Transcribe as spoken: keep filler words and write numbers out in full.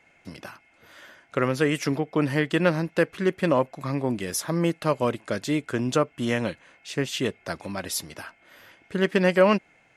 그러면서 이 중국군 헬기는 한때 필리핀 업국 항공기의 삼 미터 거리까지 근접 비행을 실시했다고 말했습니다. 필리핀 해경은